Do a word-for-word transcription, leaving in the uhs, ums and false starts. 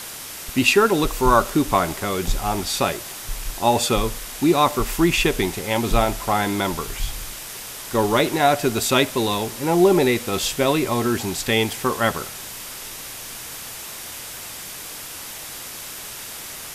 Be sure to look for our coupon codes on the site. Also, we offer free shipping to Amazon Prime members. Go right now to the site below and eliminate those smelly odors and stains forever.